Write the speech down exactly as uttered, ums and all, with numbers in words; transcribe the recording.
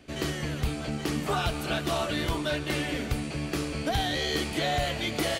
Βάτρα κοριούμενη, hey, και